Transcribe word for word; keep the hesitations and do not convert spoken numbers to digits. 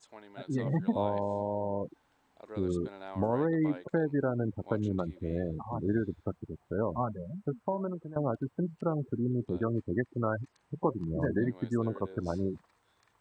twenty minutes 예. off your life. 어, I'd rather 그 spend an hour riding 머레이 the bike 크랩이라는 and watching 작가님한테 T V. 아, 의뢰를 부탁드렸어요. 아, 네. 그래서 처음에는 그냥 아주 심플한 그림이 But 배경이 되겠구나 했- 했거든요. 네. 네. 뮤직 anyways, 비디오는 there it 그렇게 is. 많이